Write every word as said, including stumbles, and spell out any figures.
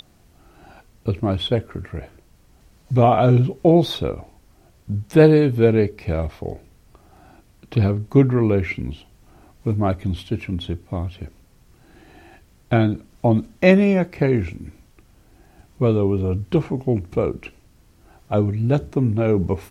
as my secretary. But I was also very, very careful to have good relations with my constituency party. And on any occasion where there was a difficult vote, I would let them know before